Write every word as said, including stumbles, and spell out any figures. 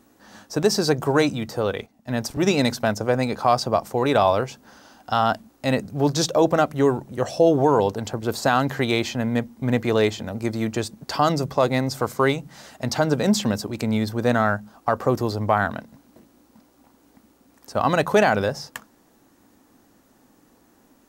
So this is a great utility, and it's really inexpensive. I think it costs about forty dollars, uh, and it will just open up your, your whole world in terms of sound creation and ma manipulation. It'll give you just tons of plugins for free and tons of instruments that we can use within our, our Pro Tools environment. So I'm going to quit out of this.